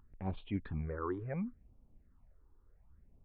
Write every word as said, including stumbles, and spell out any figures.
asked you to marry him?